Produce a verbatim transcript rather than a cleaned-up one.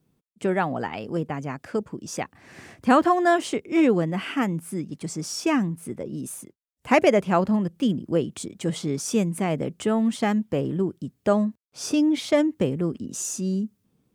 就让我来为大家科普一下。条通呢是日文的汉字，也就是巷子的意思。台北的条通的地理位置就是现在的中山北路以东，新生北路以西。